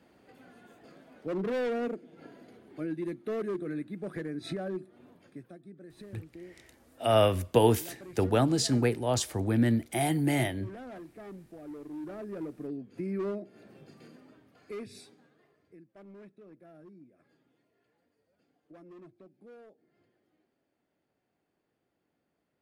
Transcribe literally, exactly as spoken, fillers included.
Con Robert, con el directorio y con el equipo gerencial que está aquí presente, of both the wellness and weight loss for women and men,